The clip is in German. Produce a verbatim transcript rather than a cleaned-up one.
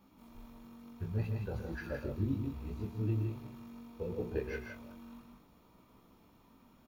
Wir möchten, dass die Strategie Risiken europäisch bleibt.